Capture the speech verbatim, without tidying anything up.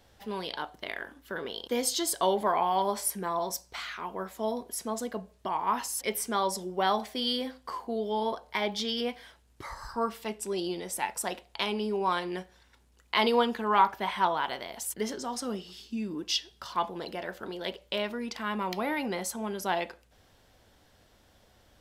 Definitely up there for me. This just overall smells powerful. It smells like a boss. It smells wealthy, cool, edgy, perfectly unisex. Like anyone anyone could rock the hell out of this. This is also a huge compliment getter for me. Like every time I'm wearing this, someone is like,